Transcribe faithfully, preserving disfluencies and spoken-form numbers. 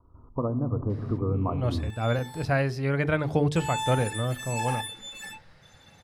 No sé, a ver, o sea, es, yo creo que traen en juego muchos factores, ¿no? Es como, bueno,